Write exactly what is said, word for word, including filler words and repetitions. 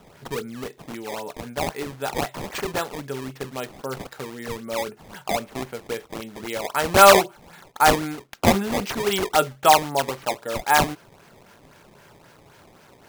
admit to you all, and that is that I accidentally deleted my first career mode on FIFA fifteen video. I know, I'm, I'm literally a dumb motherfucker, and